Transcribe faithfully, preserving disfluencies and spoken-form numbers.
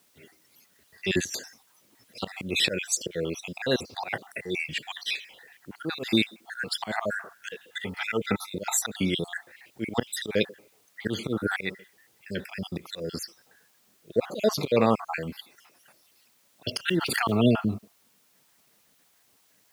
is trying to shut its doors, and that is Black Page, which really hurts my heart that they've been open for less than a year. We went to it, here's the great, and they're planning to close. What else is going on, Ryan? I'll tell you what's going on.